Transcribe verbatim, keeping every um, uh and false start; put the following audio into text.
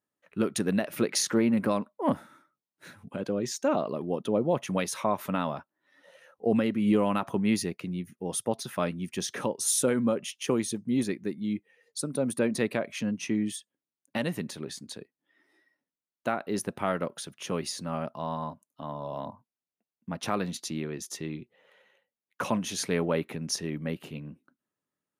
looked at the Netflix screen and gone, oh, where do I start? Like, what do I watch? And waste half an hour. Or maybe you're on Apple Music and you've or Spotify and you've just got so much choice of music that you sometimes don't take action and choose anything to listen to. That is the paradox of choice. And our, our, our my challenge to you is to consciously awaken to making